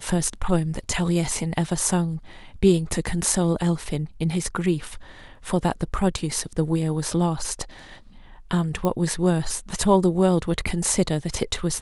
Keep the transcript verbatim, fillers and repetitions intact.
first poem that Taliesin ever sung, being to console Elphin in his grief, for that the produce of the weir was lost, and, what was worse, that all the world would consider that it was